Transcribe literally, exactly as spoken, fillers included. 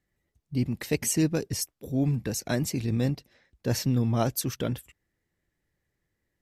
Neben Quecksilber ist Brom das einzige Element, das im Normalzustand